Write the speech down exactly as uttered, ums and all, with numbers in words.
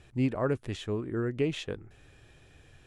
need artificial irrigation.